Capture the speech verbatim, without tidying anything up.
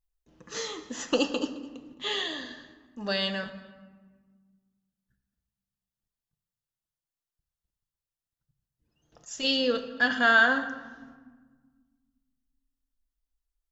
Sí. Bueno, sí, ajá.